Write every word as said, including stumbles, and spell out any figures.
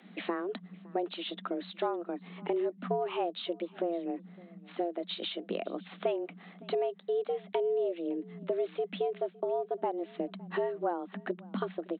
He found when she should grow stronger, and her poor head should be clearer, so that she should be able to think, to make Edith and Miriam the recipients of all the benefit her wealth could possibly